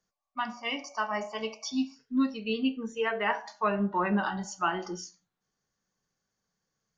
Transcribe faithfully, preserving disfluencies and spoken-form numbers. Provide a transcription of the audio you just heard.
Man fällt dabei selektiv nur die wenigen sehr wertvollen Bäume eines Waldes.